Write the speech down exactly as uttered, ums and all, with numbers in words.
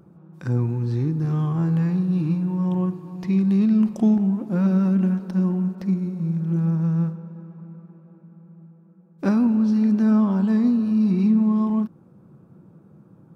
أو زد عليه ورتل القرآن ترتيلا أو زد عليه